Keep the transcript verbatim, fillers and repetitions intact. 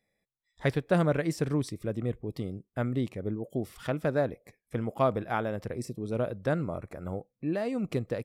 حيث اتهم الرئيس الروسي فلاديمير بوتين أمريكا بالوقوف خلف ذلك. في المقابل أعلنت رئيسة وزراء الدنمارك أنه لا يمكن تأكيد